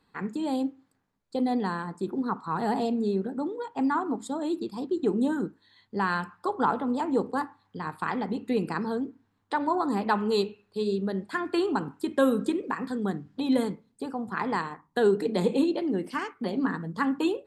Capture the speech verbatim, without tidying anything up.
cảm chứ em. Cho nên là chị cũng học hỏi ở em nhiều đó. Đúng đó, em nói một số ý chị thấy, ví dụ như là cốt lõi trong giáo dục á, là phải là biết truyền cảm hứng. Trong mối quan hệ đồng nghiệp thì mình thăng tiến bằng từ chính bản thân mình đi lên, chứ không phải là từ cái để ý đến người khác để mà mình thăng tiến.